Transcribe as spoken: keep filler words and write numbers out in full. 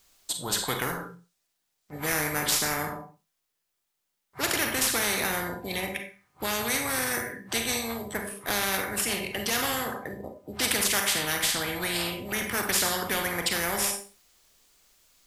was quicker. Very much so. Look at it this way, um, Enoch. While we were digging, uh, let's see, a demo deconstruction, actually, we repurposed all the building materials